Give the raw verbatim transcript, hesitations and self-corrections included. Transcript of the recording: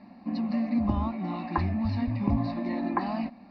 점들이 막 나그림 화살표 속에는 나의